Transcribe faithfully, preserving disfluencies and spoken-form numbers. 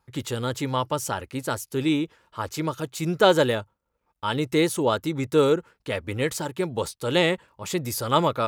किचनाचीं मापां सारकींच आसतलीं हाची म्हाका चिंता जाल्या, आनी ते सुवातेभितर कॅबिनेट सारकें बसतलें अशें दिसना म्हाका.